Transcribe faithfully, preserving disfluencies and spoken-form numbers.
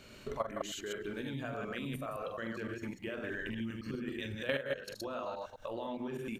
part of your script, and then you have a main file that brings everything together, and you include it in there as well, along with the